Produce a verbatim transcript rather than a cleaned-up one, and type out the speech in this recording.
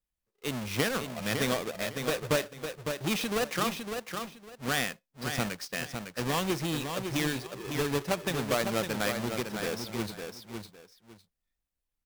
in general. In I mean, general, I think, I think, but, but, but, but he should let Trump, he should let Trump rant to rant, some extent. To some extent. As long as he long appears, as he appears the, the tough thing with Biden about the night, we'll get to this, was this, was this, was